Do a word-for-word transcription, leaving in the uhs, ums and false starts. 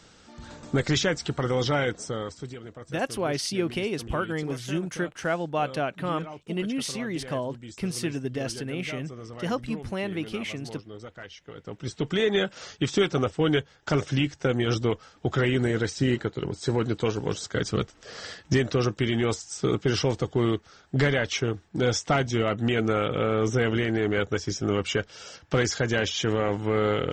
На Крещатике продолжается судебный процесс. That's why C O K is partnering with Zoom Trip Travel Bot dot com in a new series called Consider the Destination to help you plan vacations to заказчика этого преступления. И все это на фоне конфликта между Украиной и Россией, который вот сегодня тоже, можно сказать, в этот день тоже перенес, перешел в такую горячую стадию обмена заявлениями относительно вообще происходящего в